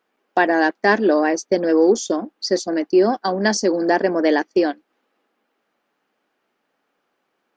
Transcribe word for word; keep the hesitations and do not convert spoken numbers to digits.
Para adaptarlo a este nuevo uso, se sometió a una segunda remodelación.